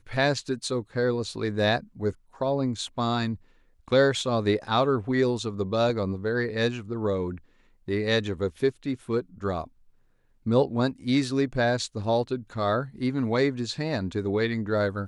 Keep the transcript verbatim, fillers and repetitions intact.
passed it so carelessly that, with crawling spine, Claire saw the outer wheels of the bug on the very edge of the road, the edge of a fifty-foot drop. Milt went easily past the halted car, even waved his hand to the waiting driver,